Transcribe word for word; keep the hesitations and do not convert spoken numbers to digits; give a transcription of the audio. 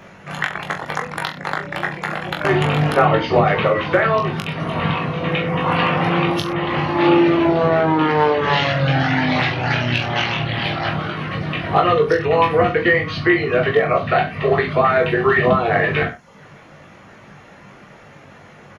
Power slide goes down. Another big long run to gain speed, and again up that forty-five degree line.